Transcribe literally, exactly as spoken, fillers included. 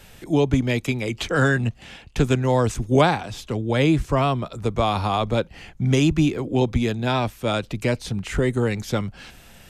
We'll be making a turn to the northwest, away from the Baja, but maybe it will be enough uh, to get some triggering, some